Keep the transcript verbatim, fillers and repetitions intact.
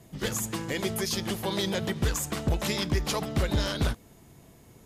Best. Anything she do for me, not the best. Okay, they chop banana.